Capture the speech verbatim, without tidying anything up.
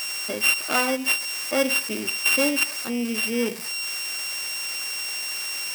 das als Erfülltes angesehen.